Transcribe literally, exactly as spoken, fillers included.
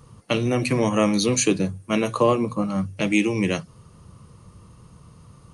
الانم که ماه رمضون شده، من نه کار میکنم نه بیرون میرم.